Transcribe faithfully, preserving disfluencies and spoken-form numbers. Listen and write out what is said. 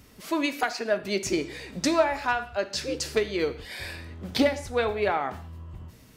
Funmi Fashion and Beauty, do I have a treat for you? Guess where we are?